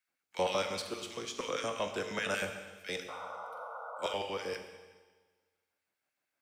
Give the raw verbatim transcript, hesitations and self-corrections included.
hvor man skriver små historier om dem, man er fan. Og øh,